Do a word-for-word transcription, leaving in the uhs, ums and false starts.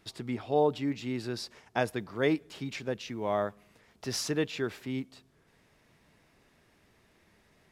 to behold you, Jesus, as the great teacher that you are, to sit at your feet,